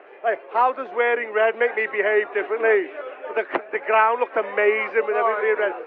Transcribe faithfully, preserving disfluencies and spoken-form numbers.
Like, how does wearing red make me behave differently? The, the ground looked amazing with everybody in red.